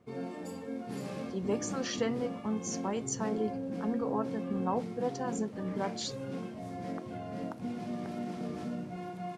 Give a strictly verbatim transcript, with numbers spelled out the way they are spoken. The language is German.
Die wechselständig und zweizeilig angeordneten Laubblätter sind in Blatt